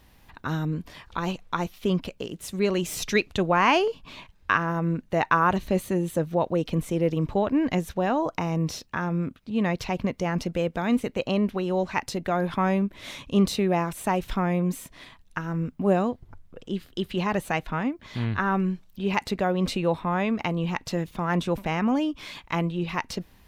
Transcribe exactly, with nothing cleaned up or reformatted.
Um, I I think it's really stripped away um, the artifices of what we considered important as well, and um, you know, taken it down to bare bones. At the end, we all had to go home into our safe homes. Um, well, if if you had a safe home, mm. um, you had to go into your home and you had to find your family, and you had to